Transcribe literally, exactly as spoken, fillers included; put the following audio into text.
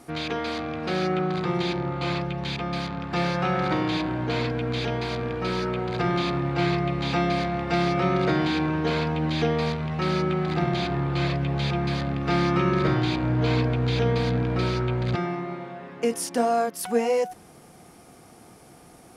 It starts with